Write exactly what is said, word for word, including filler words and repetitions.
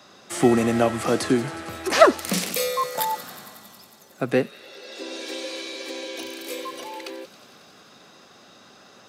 Falling in love with her too. A bit.